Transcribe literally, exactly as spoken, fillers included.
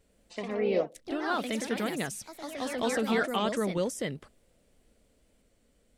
How are you? Doing well. Thanks, Thanks for joining us. us. Also, also here, Audra Wilson. Wilson.